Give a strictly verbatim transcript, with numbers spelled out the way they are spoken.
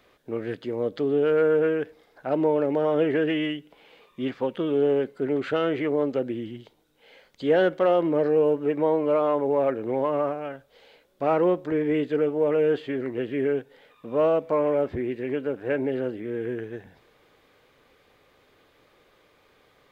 Nous étions tous deux à mon amant et je dis, il faut tous deux que nous changions d'habit. Tiens, prends ma robe et mon grand voile noir, pars au plus vite le voile sur les yeux, va prendre la fuite, je te fais mes adieux.